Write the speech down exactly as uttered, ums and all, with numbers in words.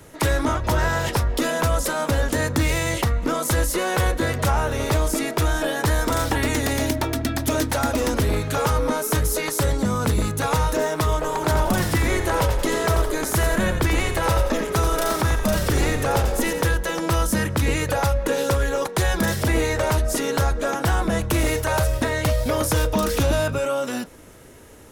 ¿Qué más pues? Quiero saber de ti. No sé si eres de Cali o si tú eres de Madrid. Tú estás bien rica, más sexy señorita. Démonos una vueltita, quiero que se repita. El corazón me palpita, si te tengo cerquita. Te doy lo que me pidas, si las ganas me quitas. Ey, no sé por qué, pero de